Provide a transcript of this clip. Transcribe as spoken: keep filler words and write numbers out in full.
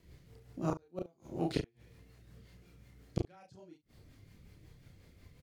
I was like, well, okay. But God told me,